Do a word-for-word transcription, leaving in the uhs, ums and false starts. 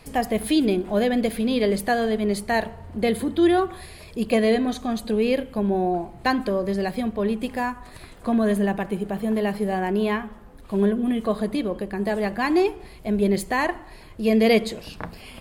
Estas definen o deben definir el estado de bienestar del futuro y que debemos construir como tanto desde la acción política como desde la participación de la ciudadanía, con el único objetivo, que Cantabria gane en bienestar y en derechos.